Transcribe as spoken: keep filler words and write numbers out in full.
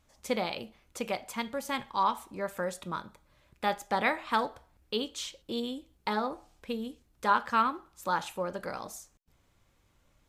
today to get ten percent off your first month. That's BetterHelp, H E L P dot com slash for the girls.